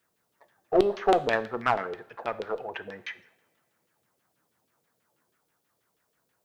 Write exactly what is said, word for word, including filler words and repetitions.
All four men were married at the time of her ordination.